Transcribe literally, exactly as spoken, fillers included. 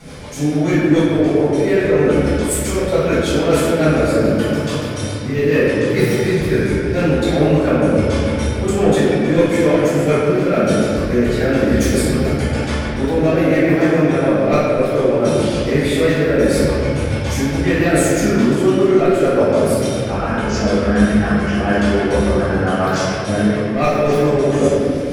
중국의 무역보고 피해자는 수출업자들을 지원할 수 있다는 것은 이에 대해 리스피트는 자원무장은 호주공직 무역피와 중국과 끊으라는 그의 제안을 일축했습니다. 노동당의 예비 환경자와 마라토가 원하는 에이씨와의 대단에서 중국에 대한 수출 의존도를 낮추라고 말했습니다. 마라토가